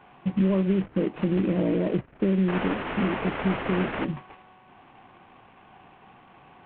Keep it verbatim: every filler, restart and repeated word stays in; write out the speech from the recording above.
more research in the area is still needed to make a conclusion.